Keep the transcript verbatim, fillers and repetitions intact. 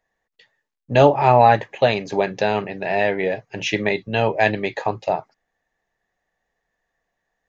No Allied planes went down in the area and she made no enemy contact.